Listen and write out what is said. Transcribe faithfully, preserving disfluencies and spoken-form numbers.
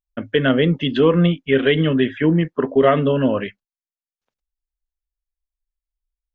In appena venti giorni il regno dei fiumi procurando onori.